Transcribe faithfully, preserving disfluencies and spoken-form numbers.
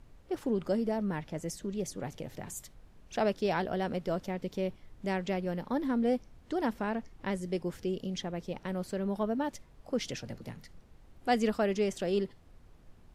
یک فرودگاهی در مرکز سوریه صورت گرفته است. شبکه العالم ادعا کرده که در جریان آن حمله دو نفر از به گفته این شبکه عناصر مقاومت کشته شده بودند. وزیر خارجه اسرائیل